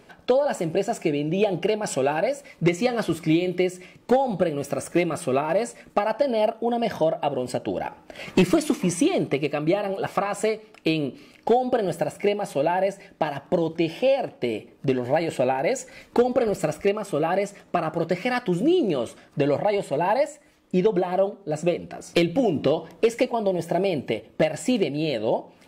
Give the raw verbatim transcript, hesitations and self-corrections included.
Todas las empresas que vendían cremas solares decían a sus clientes: compren nuestras cremas solares para tener una mejor abronzatura. Y fue suficiente que cambiaran la frase en compren nuestras cremas solares para protegerte de los rayos solares, compren nuestras cremas solares para proteger a tus niños de los rayos solares, y doblaron las ventas. El punto es que cuando nuestra mente percibe miedo,